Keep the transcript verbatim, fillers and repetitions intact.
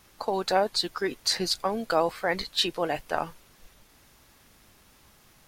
Calder to greet his own girlfriend Ciboletta.